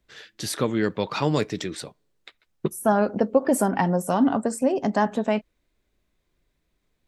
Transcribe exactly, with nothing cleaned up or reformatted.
discover your book, how might they do so? So the book is on Amazon, obviously, Adaptivate